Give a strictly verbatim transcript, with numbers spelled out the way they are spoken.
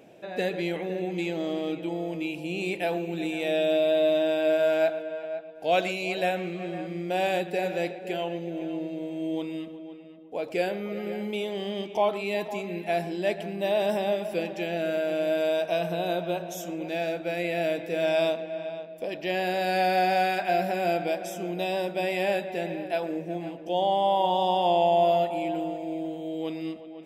اتبعوا من دونه أولياء قليلا ما تذكرون وكم من قرية أهلكناها فجاءها بأسنا بياتا فجاءها بأسنا بياتا أو هم قائلون